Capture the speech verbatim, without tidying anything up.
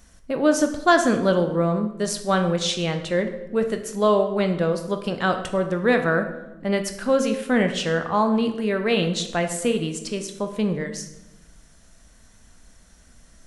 It was a pleasant little room, this one which she entered, with its low windows looking out toward the river, and its cozy furniture all neatly arranged by Sadie's tasteful fingers.